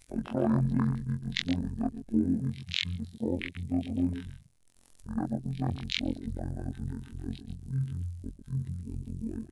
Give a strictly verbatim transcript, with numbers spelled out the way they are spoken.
Italian ladies and women that always receive the frost and desolation. He never presents himself to my imagination as the region of beauty and delight.